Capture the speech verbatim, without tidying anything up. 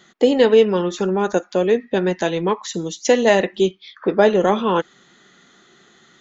Teine võimalus on vaadata olümpiamedali maksumust selle järgi, kui palju raha on